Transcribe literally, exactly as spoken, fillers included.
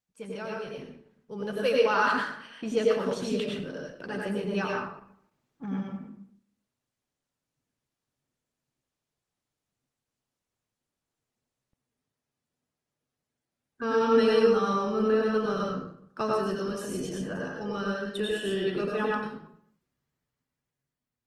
减掉一点我们的废话，一些口癖什么的，把它减减掉。嗯，啊，没有呢，我们没有那么高级的东西，现在我们就是一个非常。